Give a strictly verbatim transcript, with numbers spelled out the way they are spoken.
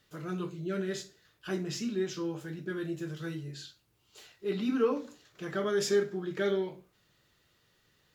Fernando Quiñones, Jaime Siles o Felipe Benítez Reyes. El libro, que acaba de ser publicado